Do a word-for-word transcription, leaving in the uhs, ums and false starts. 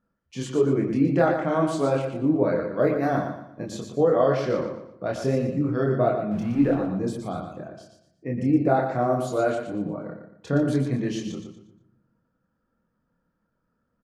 Just go to Indeed.com slash Blue Wire right now and support our show by saying you heard about Indeed on this podcast. Indeed.com slash Blue Wire. Terms and conditions apply.